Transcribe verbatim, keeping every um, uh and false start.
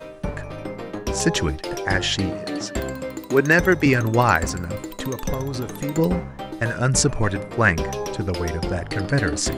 situated as she is, would never be unwise enough to oppose a feeble and unsupported flank to the weight of that confederacy.